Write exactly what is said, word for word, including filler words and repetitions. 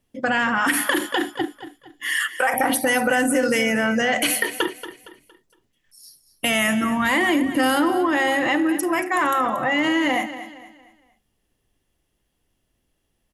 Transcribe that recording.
para para castanha brasileira, né? É, não é? Então é, é muito legal. É.